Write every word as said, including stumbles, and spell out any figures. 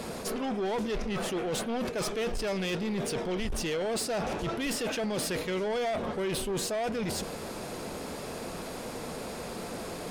drugu obljetnicu osnutka specijalne jedinice policije OSA i prisjećamo se heroja koji su usadili